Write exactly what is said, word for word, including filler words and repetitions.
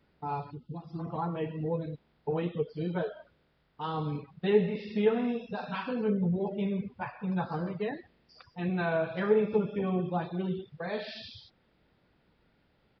uh, once sometime, maybe more than a week or two, but um, there's this feeling that happens when you walk in back in the home again, and uh, everything sort of feels like really fresh.